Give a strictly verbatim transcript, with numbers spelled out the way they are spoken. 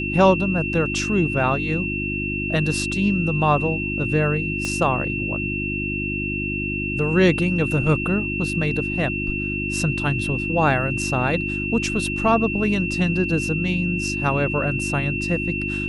held them at their true value, and esteemed the model a very sorry one. The rigging of the hooker was made of hemp, sometimes with wire inside, which was probably intended as a means, however unscientific,